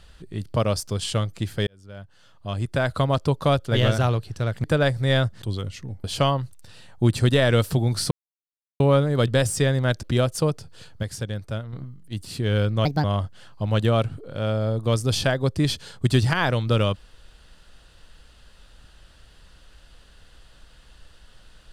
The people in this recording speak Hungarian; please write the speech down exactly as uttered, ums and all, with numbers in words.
így parasztosan kifejezve a hitelkamatokat. Ilyen záloghiteleknél. Úgyhogy erről fogunk szólni, vagy beszélni, mert piacot, meg szerintem így nagy a, a magyar uh, gazdaságot is. Úgyhogy három darab